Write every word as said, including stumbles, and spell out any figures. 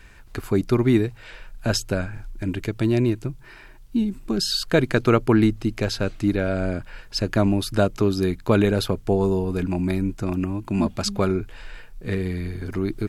que fue Iturbide, hasta Enrique Peña Nieto, y pues caricatura política, sátira, sacamos datos de cuál era su apodo del momento, ¿no? Como a Pascual eh, Ruiz,